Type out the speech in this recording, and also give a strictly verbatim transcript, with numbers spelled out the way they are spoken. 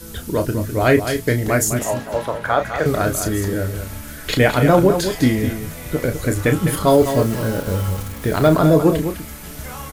Robin Wright werden die meisten auch House of Cards kennen als die äh, Claire Underwood, die äh, Präsidentenfrau von äh, den anderen Underwood.